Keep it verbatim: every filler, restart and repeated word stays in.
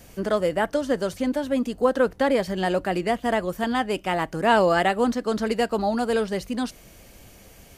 Centro de datos de doscientas veinticuatro hectáreas en la localidad zaragozana de Calatorao. Aragón se consolida como uno de los destinos